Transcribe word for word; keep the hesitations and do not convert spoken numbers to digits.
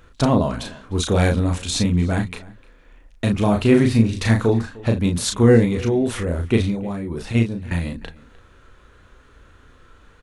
Starlight was glad enough to see me back, and like everything he tackled, had been squaring it all throughout, getting away with head and hand.